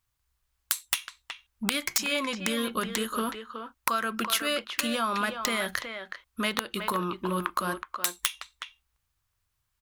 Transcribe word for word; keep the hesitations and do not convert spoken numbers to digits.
Byek tye ni diki odiko koto bene cwe ki yamo matek medo i kom ngut kot.